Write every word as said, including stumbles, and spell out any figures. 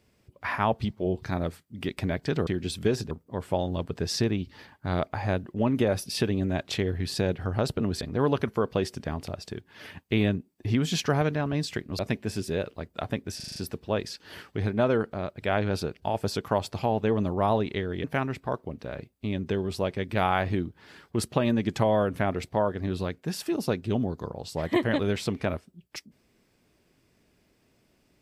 how people kind of get connected or just visit or fall in love with this city. Uh, I had one guest sitting in that chair who said her husband was saying they were looking for a place to downsize to. And he was just driving down Main Street and was, I think this is it. Like, I think this is the place. We had another uh, a guy who has an office across the hall. They were in the Raleigh area in Founders Park one day. And there was like a guy who was playing the guitar in Founders Park. And he was like, this feels like Gilmore Girls. Like, apparently there's some kind of